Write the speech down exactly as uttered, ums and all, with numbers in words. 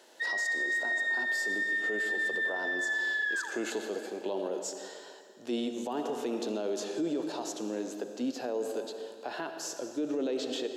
customers. That's absolutely crucial for the brands. It's crucial for the conglomerates. The vital thing to know is who your customer is, the details that perhaps a good relationship